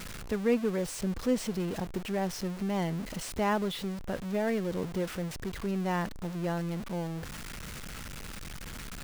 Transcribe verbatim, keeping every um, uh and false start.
The rigorous simplicity of the dress of men establishes but very little difference between that of young and old.